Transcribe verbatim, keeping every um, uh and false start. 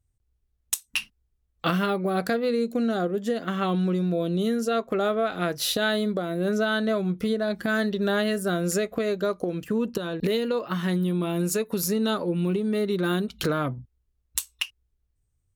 Aha Rwakabiri kunaarugye aha murimo ninza kuraba aha kishaayi mbanze nzaane omupiira kandi naaheza nze kwega kompyuta reero ahanyima nze kuzina omuri Maryland Club.